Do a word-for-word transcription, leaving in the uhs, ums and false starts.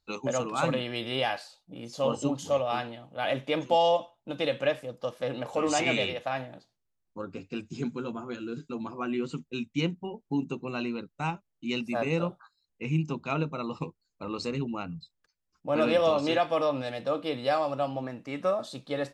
Pero, es un Pero solo sobrevivirías año. Y solo un solo año. El tiempo no tiene precio, entonces mejor un sí, año que diez años. Porque es que el tiempo es lo más, lo más valioso. El tiempo junto con la libertad y el Exacto. dinero es intocable para los, para los seres humanos. Bueno, Pero Diego, entonces... mira por dónde me tengo que ir ya, vamos a un momentito. Si quieres